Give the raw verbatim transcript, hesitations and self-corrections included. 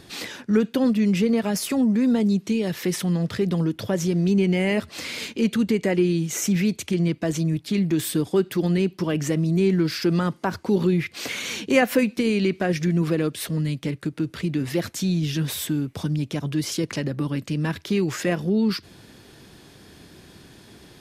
Le temps d'une génération, l'humanité a fait son entrée dans le troisième millénaire et tout est allé si vite qu'il n'est pas inutile de se retourner pour examiner le chemin parcouru. Et à feuilleter les pages du Nouvel Obs, on est quelque peu pris de vertige. Ce premier quart de siècle a d'abord été marqué au fer rouge